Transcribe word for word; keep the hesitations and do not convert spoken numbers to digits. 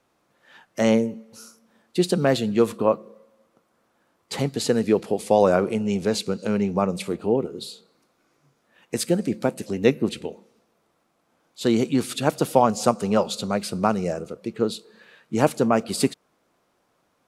And just imagine you've got ten percent of your portfolio in the investment earning one and three quarters. It's going to be practically negligible. So you, you have to find something else to make some money out of it, because you have to make your six